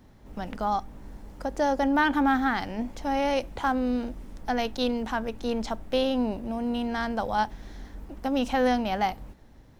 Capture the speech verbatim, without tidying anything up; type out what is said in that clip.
มันก็ก็เจอกันบ้างทำอาหารช่วยทำอะไรกินพาไปกินช้อปปิ้งนู่นนี่นั่นแต่ว่าก็มีแค่เรื่องนี้แหละ